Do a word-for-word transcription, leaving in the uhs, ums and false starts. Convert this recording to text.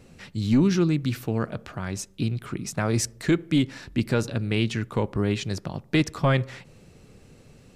usually before a price increase. Now, it could be because a major corporation has bought Bitcoin.